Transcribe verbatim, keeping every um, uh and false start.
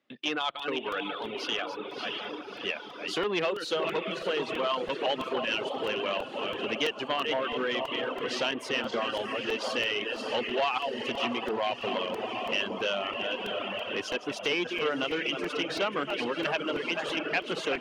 in October and we'll see how. I, yeah, I certainly hope so. Hope he plays well. Hope all the forty-niners play well. Uh, when they get Javon Hargrave here, we sign Sam Darnold. They say, oh wow, to Jimmy Garoppolo, and uh, they set the stage for another interesting summer. And we're going to have another interesting episode